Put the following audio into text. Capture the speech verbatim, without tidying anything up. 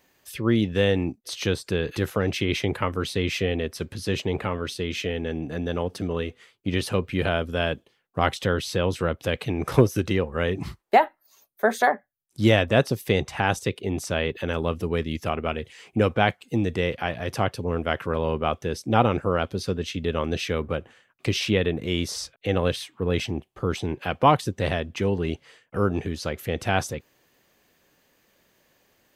Three, then it's just a differentiation conversation. It's a positioning conversation. And, and then ultimately, you just hope you have that rockstar sales rep that can close the deal, right? Yeah, for sure. Yeah, that's a fantastic insight. And I love the way that you thought about it. You know, back in the day, I, I talked to Lauren Vaccarello about this, not on her episode that she did on the show, but because she had an ace analyst relations person at Box that they had, Jolie Erden, who's like fantastic.